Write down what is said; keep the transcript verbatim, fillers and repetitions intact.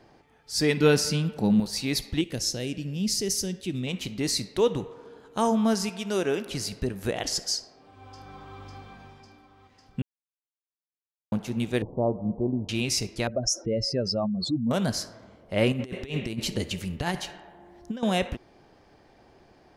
Sendo assim, como se explica saírem incessantemente desse todo almas ignorantes e perversas? Na fonte universal de inteligência que abastece as almas humanas é independente da divindade. Não é